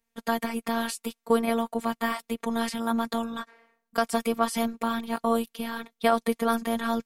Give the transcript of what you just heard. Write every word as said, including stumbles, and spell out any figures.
portaita hitaasti kuin elokuvatähti punaisella matolla, katsahti vasempaan ja oikeaan ja otti tilanteen haltuun.